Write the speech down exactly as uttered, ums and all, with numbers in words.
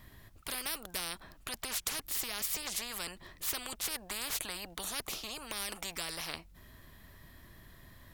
ਪ੍ਰਣਬ ਦਾ ਪ੍ਰਤਿਸ਼ਠਿਤ ਸਿਆਸੀ ਜੀਵਨ ਸਮੁੱਚੇ ਦੇਸ਼ ਲਈ ਬਹੁਤ ਹੀ ਮਾਣ ਦੀ ਗੱਲ ਹੈ।